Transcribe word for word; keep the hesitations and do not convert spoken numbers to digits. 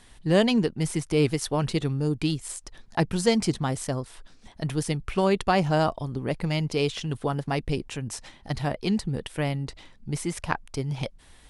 Learning that Missus Davis wanted a modiste, I presented myself, and was employed by her on the recommendation of one of my patrons and her intimate friend, Missus Captain Hett.